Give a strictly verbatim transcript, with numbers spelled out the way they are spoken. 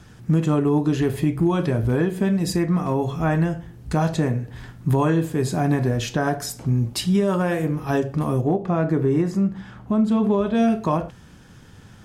mythologische Figur der Wölfin ist eben auch eine Gattin. Wolf ist einer der stärksten Tiere im alten Europa gewesen und so wurde Gott